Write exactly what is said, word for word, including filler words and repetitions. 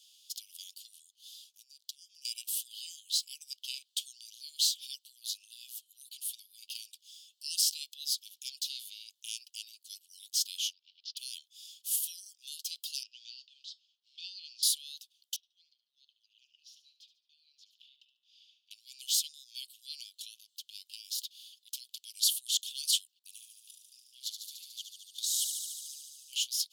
instead of Vancouver, and that dominated for years out of the gate, turned me loose, hot girls in love, working for the weekend, all staples of M T V and any good rock station of its time, four multi-platinum albums, millions sold, touring the world relentlessly to millions of people. And when their singer Mike Reno called up to be a guest, we talked about his first concert and how music videos were just initial success.